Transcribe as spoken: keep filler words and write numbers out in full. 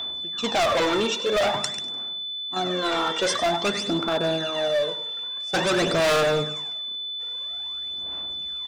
ghida coloniștilor în acest context în care se vede că